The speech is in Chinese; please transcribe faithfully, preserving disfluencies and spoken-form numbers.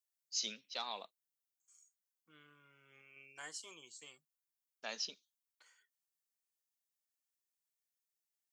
行，想好了。嗯，男性女性？男性。